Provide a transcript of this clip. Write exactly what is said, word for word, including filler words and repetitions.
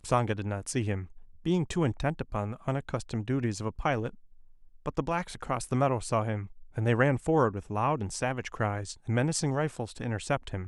Tsonga did not see him, being too intent upon the unaccustomed duties of a pilot, but the blacks across the meadow saw him, and they ran forward with loud and savage cries and menacing rifles to intercept him.